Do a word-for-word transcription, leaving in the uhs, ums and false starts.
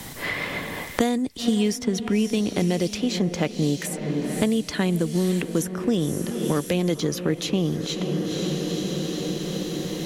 Then he used his breathing and meditation techniques anytime the wound was cleaned or bandages were changed.